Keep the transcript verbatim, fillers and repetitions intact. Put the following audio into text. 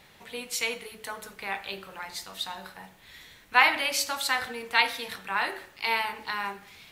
Complete C drie Total Care Ecolite stofzuiger. Wij hebben deze stofzuiger nu een tijdje in gebruik. En uh,